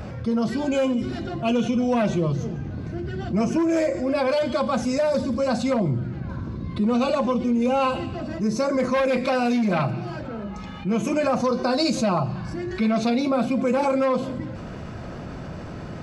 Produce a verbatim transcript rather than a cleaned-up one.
que nos unen a los uruguayos. Nos une una gran capacidad de superación, que nos da la oportunidad de ser mejores cada día. Nos une la fortaleza que nos anima a superarnos